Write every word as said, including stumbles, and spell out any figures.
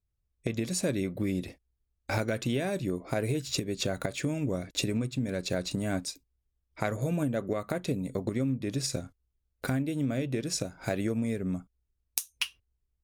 Edirisa ligwire. Hagati yaryo hariho ekicebe kya kacungwa kirimu ekimera kya kinyatsi. Hariho omwenda gwa kateni oguri omu dirisa kandi enyuma y'edirisa hariyo omwirima.